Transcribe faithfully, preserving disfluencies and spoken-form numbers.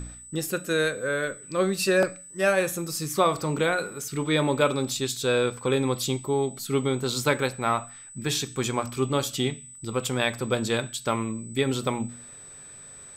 Niestety, no widzicie, ja jestem dosyć słaby w tą grę, spróbuję ogarnąć jeszcze w kolejnym odcinku, spróbuję też zagrać na wyższych poziomach trudności, zobaczymy jak to będzie, czy tam, wiem, że tam